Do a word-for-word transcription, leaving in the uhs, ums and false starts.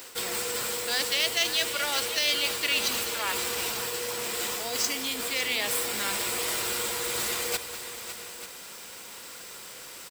То есть это не просто электричество. Очень интересно.